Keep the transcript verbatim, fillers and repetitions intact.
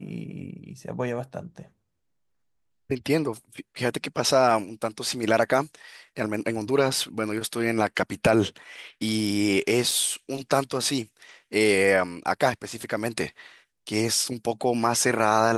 y, y se apoya bastante. Entiendo. Fí- Fíjate que pasa un tanto similar acá. En, Almen- en Honduras, bueno, yo estoy en la capital y es un tanto así, eh, am, acá específicamente, que es un poco más cerrada